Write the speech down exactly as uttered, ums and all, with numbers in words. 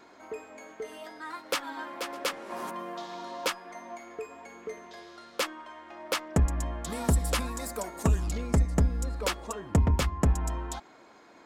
Me sixteen, let's go crazy. Me sixteen, let's go crazy.